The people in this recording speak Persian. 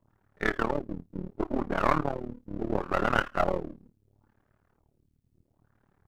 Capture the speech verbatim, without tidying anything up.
اعتقاد به او در آن موضوع منظم است.